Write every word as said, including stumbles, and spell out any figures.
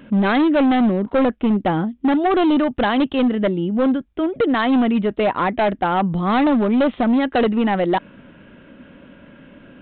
ನಾಯಿಗಳನ್ನ ನೋಡ್ಕೊಳ್ಳೋಕ್ಕಿಂತ ನಮ್ಮೂರಲ್ಲಿರೋ ಪ್ರಾಣಿ ಕೇಂದ್ರದಲ್ಲಿ ಒಂದು ತುಂಟು ನಾಯಿ ಮರಿ ಜೊತೆ ಆಟಾಡ್ತಾ ಬಹಳ ಒಳ್ಳೆ ಸಮಯ ಕಳೆದ್ವಿ ನಾವೆಲ್ಲ.